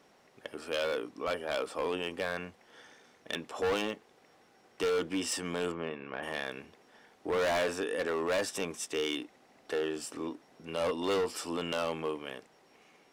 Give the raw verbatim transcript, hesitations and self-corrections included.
if I, like I was holding a gun and pulling it, there would be some movement in my hand. Whereas at a resting state, there's no little to no movement.